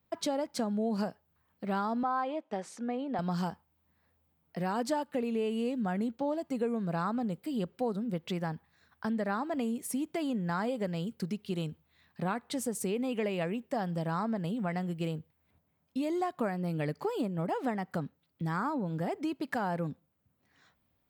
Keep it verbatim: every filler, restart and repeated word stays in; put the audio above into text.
சமூக ராமாய தஸ்மை நமஹ. ராஜாக்களிலேயே மணி போல திகழும் ராமனுக்கு எப்போதும் வெற்றிதான். அந்த ராமனை, சீத்தையின் நாயகனை துதிக்கிறேன். ராட்சச சேனைகளை அழித்த அந்த ராமனை வணங்குகிறேன். எல்லா குழந்தைங்களுக்கும் என்னோட வணக்கம். நான் உங்க தீபிகா அருண்.